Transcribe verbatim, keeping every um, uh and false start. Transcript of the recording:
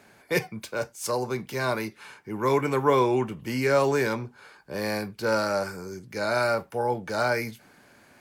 in uh, Sullivan County. He rode in the road, B L M, and uh, the guy, poor old guy, he's